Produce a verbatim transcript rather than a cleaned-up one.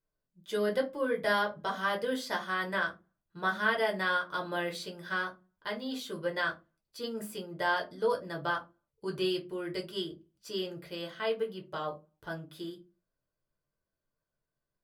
ꯖꯣꯙꯄꯨꯔꯗ ꯕꯍꯥꯗꯨꯔ ꯁꯥꯍꯅ ꯃꯍꯥꯔꯥꯅꯥ ꯑꯃꯔ ꯁꯤꯡꯍ ꯑꯅꯤꯁꯨꯕꯅ ꯆꯤꯡꯁꯤꯡꯗ ꯂꯣꯠꯅꯕ ꯎꯗꯦꯄꯨꯔꯗꯒꯤ ꯆꯦꯟꯈ꯭ꯔꯦ ꯍꯥꯏꯕꯒꯤ ꯄꯥꯎ ꯐꯪꯈꯤ꯫